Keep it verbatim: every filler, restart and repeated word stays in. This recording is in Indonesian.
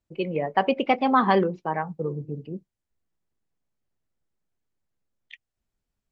Mungkin ya, tapi tiketnya mahal loh sekarang, Bro Judi.